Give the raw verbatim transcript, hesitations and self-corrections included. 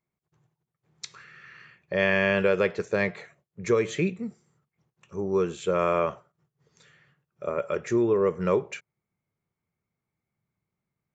And I'd like to thank Joyce Heaton, who was uh, a jeweler of note.